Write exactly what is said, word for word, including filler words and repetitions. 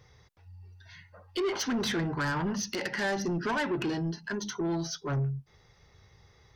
In its wintering grounds it occurs in dry woodland and tall scrub.